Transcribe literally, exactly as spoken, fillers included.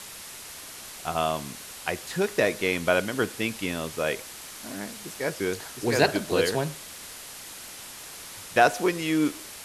Um, I took that game, but I remember thinking, I was like, all right, this guy's good. This was guy's that a good the Blitz player. one? That's when you